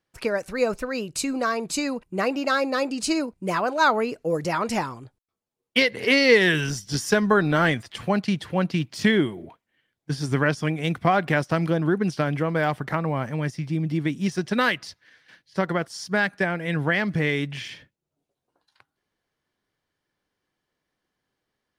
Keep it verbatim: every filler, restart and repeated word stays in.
Care at three oh three, two nine two, nine nine nine two, now in Lowry or downtown. It is December ninth, twenty twenty-two. This is the Wrestling Incorporated podcast. I'm Glenn Rubenstein, joined by Alfred Kanawa, N Y C Demon Diva Issa. Tonight, let's talk about SmackDown and Rampage.